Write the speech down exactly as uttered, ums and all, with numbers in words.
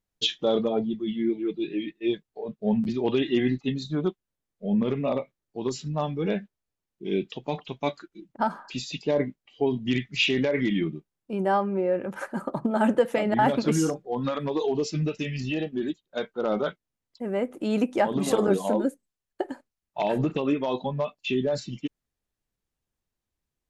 Işıklar dağ gibi yığılıyordu. Ev, ev, on, biz odayı evini temizliyorduk. Onların ara- odasından böyle e, topak topak Ah, pislikler, toz birikmiş şeyler geliyordu. inanmıyorum. Onlar da Ya bir gün fenaymış. hatırlıyorum, onların oda- odasını da temizleyelim dedik hep beraber. Evet, iyilik Halı yapmış vardı. Al, olursunuz. aldık halıyı balkondan şeyden silkeledik.